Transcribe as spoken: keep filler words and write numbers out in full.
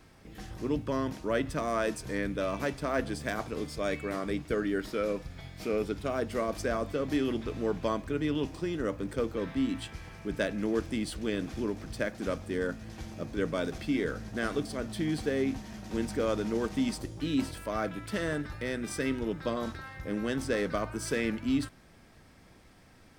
Little bump, right tides, and uh, high tide just happened, it looks like, around eight thirty or so. So as the tide drops out, there'll be a little bit more bump. Going to be a little cleaner up in Cocoa Beach with that northeast wind, a little protected up there, up there by the pier. Now it looks on Tuesday, winds go out of the northeast to east, five to ten, and the same little bump. And Wednesday, about the same east.